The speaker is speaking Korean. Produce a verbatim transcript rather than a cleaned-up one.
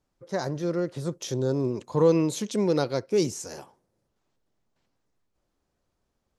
이렇게 안주를 계속 주는 그런 술집 문화가 꽤 있어요.